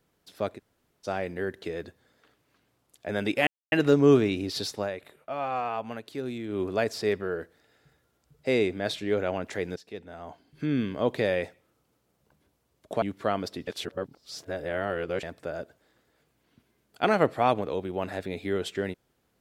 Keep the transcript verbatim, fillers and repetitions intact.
fucking side nerd kid. And then the end of the movie, he's just like, oh, I'm going to kill you, lightsaber. Hey, Master Yoda, I want to train this kid now. Hmm, okay. You promised to get that era, or champ that. I don't have a problem with Obi-Wan having a hero's journey